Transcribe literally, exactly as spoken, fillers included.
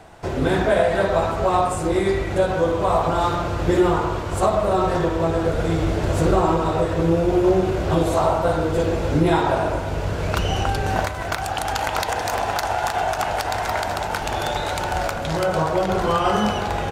मैं भैया पक्षपात समेत या दुर्भावना बिना सब तरह के लोगों के प्रति संविधान और कानून अनुसार न्याय करें। मैं भगवंत मान